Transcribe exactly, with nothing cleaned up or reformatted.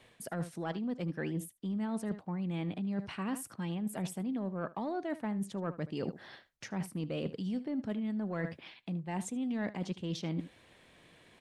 are flooding with inquiries, emails are pouring in, and your past clients are sending over all of their friends to work with you. Trust me, babe, you've been putting in the work, investing in your education,